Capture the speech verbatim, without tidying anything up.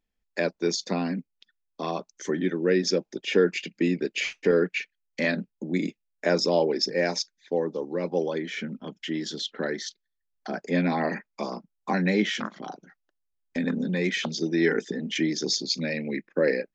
at this time, uh, for you to raise up the church to be the church. And we, as always, ask for the revelation of Jesus Christ uh, in our uh, our nation, Father, and in the nations of the earth. In Jesus' name we pray it.